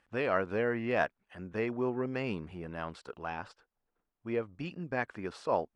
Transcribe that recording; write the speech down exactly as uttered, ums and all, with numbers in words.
"They are there yet, and they will remain," he announced at last. "We have beaten back the assault,